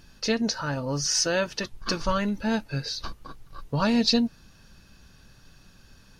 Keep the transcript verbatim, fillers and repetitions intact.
Gentiles served a divine purpose. Why are Gentiles?